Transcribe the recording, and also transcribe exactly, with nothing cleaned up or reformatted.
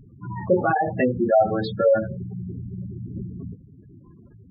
Goodbye. Thank you, Dog Whisperer.